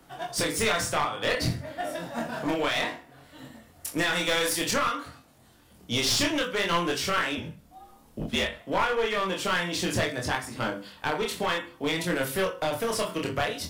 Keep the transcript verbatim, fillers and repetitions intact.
So you see I started it. I'm aware. Now he goes, you're drunk. You shouldn't have been on the train. Yeah, why were you on the train? You should have taken the taxi home. At which point we enter into a, phil a philosophical debate